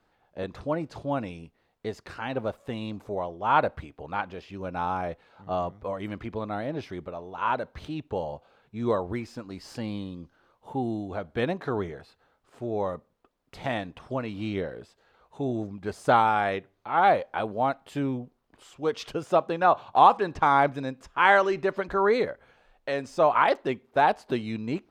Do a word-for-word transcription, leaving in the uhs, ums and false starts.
And twenty twenty is kind of a theme for a lot of people, not just you and I, mm-hmm. uh, or even people in our industry, but a lot of people you are recently seeing who have been in careers for ten, twenty years, who decide, all right, I want to switch to something else, oftentimes an entirely different career. And so I think that's the unique